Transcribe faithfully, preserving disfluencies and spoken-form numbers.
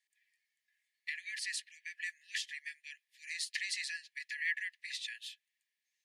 Edwards is probably most remembered for his three seasons with the Red Rod Pistons.